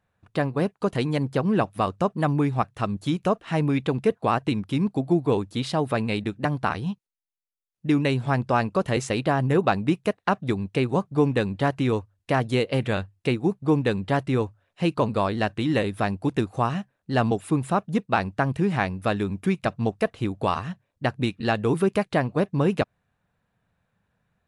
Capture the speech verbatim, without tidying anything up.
Trang web có thể nhanh chóng lọt vào top năm mươi hoặc thậm chí top hai mươi trong kết quả tìm kiếm của Google chỉ sau vài ngày được đăng tải. Điều này hoàn toàn có thể xảy ra nếu bạn biết cách áp dụng Keyword Golden Ratio, K G R, Keyword Golden Ratio, hay còn gọi là tỷ lệ vàng của từ khóa, là một phương pháp giúp bạn tăng thứ hạng và lượng truy cập một cách hiệu quả, đặc biệt là đối với các trang web mới gặp.